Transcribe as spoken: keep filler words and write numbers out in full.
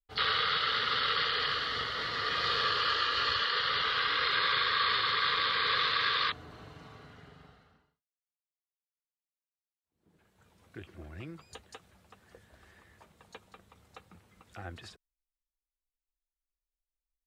Good morning. I'm just